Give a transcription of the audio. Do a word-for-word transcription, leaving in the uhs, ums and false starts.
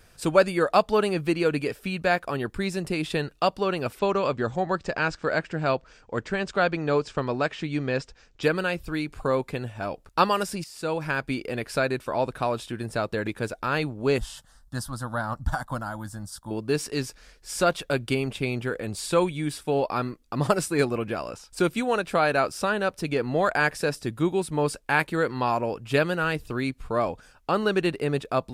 So whether you're uploading a video to get feedback on your presentation, uploading a photo of your homework to ask for extra help, or transcribing notes from a lecture you missed, Gemini three Pro can help. I'm honestly so happy and excited for all the college students out there because I wish this was around back when I was in school. This is such a game changer and so useful. I'm, I'm honestly a little jealous. So if you want to try it out, sign up to get more access to Google's most accurate model, Gemini three Pro. Unlimited image upload.